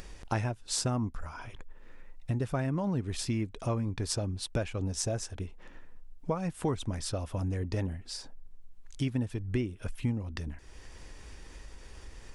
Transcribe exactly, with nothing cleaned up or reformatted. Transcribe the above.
I have some pride, and if I am only received owing to some special necessity, why force myself on their dinners, even if it be a funeral dinner?